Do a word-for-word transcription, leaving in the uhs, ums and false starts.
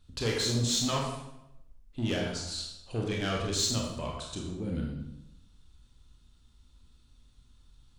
Take some snuff? He asks, holding out his snuff box to the women.